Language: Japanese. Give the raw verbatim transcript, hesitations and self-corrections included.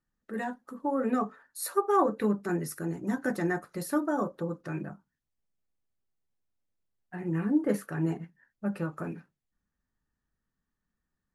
ブラックホールのそばを通ったんですかね。中じゃなくてそばを通ったんだ。あれ何ですかね。わけわかんない。